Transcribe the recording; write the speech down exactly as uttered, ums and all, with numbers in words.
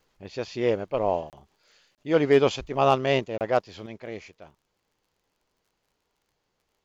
messi assieme, però io li vedo settimanalmente, i ragazzi sono in crescita.